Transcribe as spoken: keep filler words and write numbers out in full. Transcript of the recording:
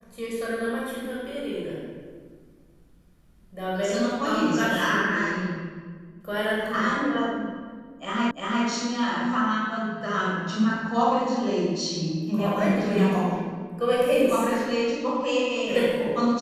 Tinha a história da Matilda Pereira. Da Essa eu velha não que tava no conheço. Da, cachorro. ai, Qual era a ai, dúvida? ela ai ai tinha falava da de uma cobra de leite, que minha mãe Cobra de punha leite? Como é que é isso? cobra de leite, porque quan quando